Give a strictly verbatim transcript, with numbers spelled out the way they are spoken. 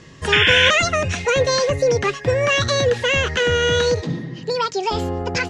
One day you'll see me, but who I am inside. Miraculous, the